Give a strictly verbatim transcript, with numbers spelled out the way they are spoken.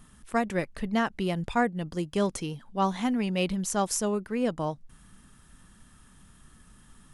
Frederick could not be unpardonably guilty, while Henry made himself so agreeable.